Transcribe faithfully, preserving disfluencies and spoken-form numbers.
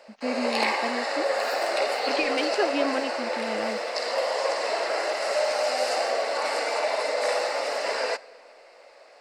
¿En serio? ¿Cállate? Porque México es bien bonito en general.